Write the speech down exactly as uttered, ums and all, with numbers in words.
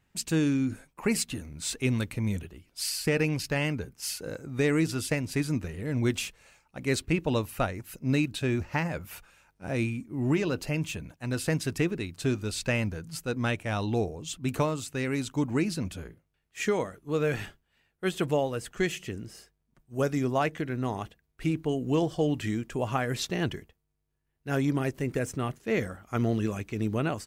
To Christians in the community, setting standards, uh, there is a sense, isn't there, in which I guess people of faith need to have a real attention and a sensitivity to the standards that make our laws, because there is good reason to. Sure. Well, there, first of all, as Christians, whether you like it or not, people will hold you to a higher standard. Now, you might think that's not fair. I'm only like anyone else.